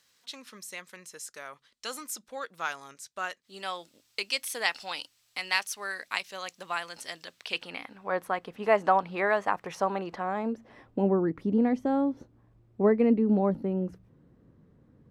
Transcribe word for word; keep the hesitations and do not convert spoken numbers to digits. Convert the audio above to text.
Watching from San Francisco doesn't support violence, but... You know, it gets to that point, and that's where I feel like the violence ended up kicking in. Where it's like, if you guys don't hear us after so many times, when we're repeating ourselves, we're going to do more things